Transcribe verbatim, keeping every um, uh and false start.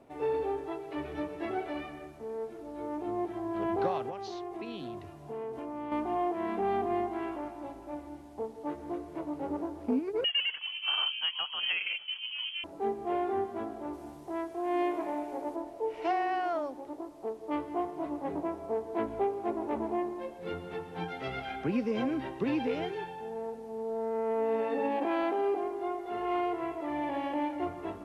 Good God, what speed! Breathe in, breathe in.